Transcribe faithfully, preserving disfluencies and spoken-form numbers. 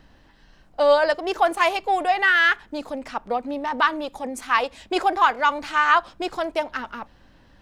เออแล้วก็มีคนใช้ให้กูด้วยนะมีคนขับรถมีแม่บ้านมีคนใช้มีคนถอดรองเท้ามีคนเตรียมอาบ